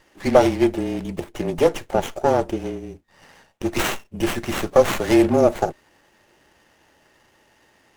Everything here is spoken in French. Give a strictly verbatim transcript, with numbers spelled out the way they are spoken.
Puis l'arrivée des libertés médias, tu penses quoi de, de, de ce qui se passe réellement en France?